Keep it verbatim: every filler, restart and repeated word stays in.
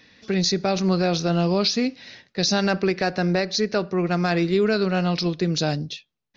principals models de negoci que s'han aplicat amb èxit al programari lliure durant els últims anys.